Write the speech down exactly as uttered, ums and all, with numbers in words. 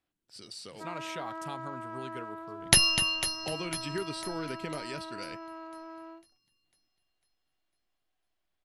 So, so it's not a shock. Tom Herman's really good at recruiting. Although, did you hear the story that came out yesterday?